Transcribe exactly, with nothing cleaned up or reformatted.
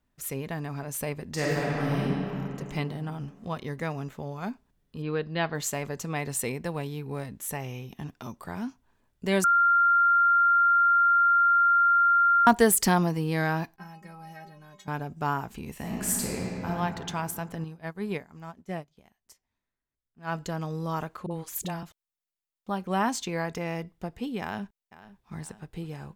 seed. I know how to save it differently, depending on what you're going for. You would never save a tomato seed the way you would, say, an okra. There's at this time of the year, I, I go ahead and I try to buy a few things too. I like to try something new every year. I'm not dead yet. I've done a lot of cool stuff. Like last year I did papilla, or is it papillo?